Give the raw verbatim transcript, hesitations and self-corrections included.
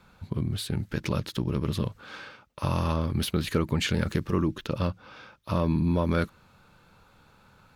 myslím pět let, to bude brzo. A my jsme teďka dokončili nějaký produkt a, a máme